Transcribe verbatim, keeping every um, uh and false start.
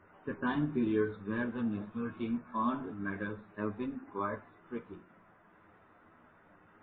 The time periods where the national team earned medals have been quite tricky.